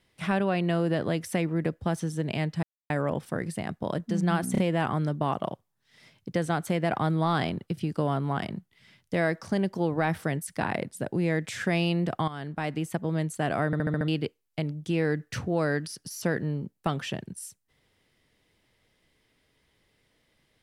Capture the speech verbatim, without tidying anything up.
how do I know that like Cyruta Plus is an antiviral, for example? It does mm-hmm. not say that on the bottle. It does not say that online if you go online. There are clinical reference guides that we are trained on by these supplements that are made and geared towards certain functions.